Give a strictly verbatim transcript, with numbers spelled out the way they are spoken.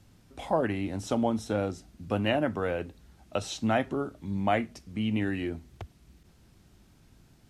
Party and someone says, "Banana bread, a sniper might be near you."